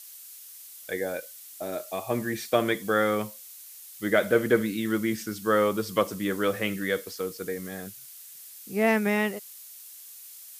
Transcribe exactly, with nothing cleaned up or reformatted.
I got uh, a hungry stomach, bro. We got W W E releases, bro. This is about to be a real hangry episode today, man. Yeah, man.